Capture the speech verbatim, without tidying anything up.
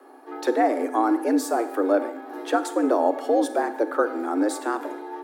Today on Insight for Living, Chuck Swindoll pulls back the curtain on this topic.